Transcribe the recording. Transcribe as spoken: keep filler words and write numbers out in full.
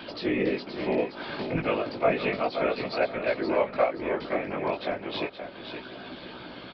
Two years before in the build-up to Beijing, I was first and second every World Cup, European and World Championship.